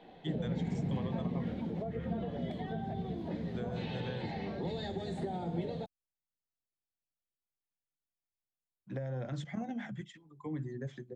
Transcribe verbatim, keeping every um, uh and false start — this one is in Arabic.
اكيد انا شفت ست مرات انا حافظ. ده ده لازم. والله يا بويسكا مين؟ لا لا انا سبحان الله ما حبيتش يوجا كوميدي ده في